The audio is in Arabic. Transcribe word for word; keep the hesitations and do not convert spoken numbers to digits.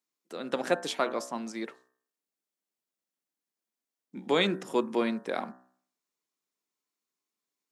طب انت ما خدتش حاجة اصلا، زيرو بوينت. خد بوينت يا عم.